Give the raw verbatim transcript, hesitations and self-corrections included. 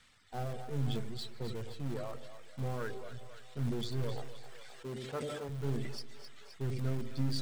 All engines for the Fiat Mario in Brazil were petrol-based with no diesel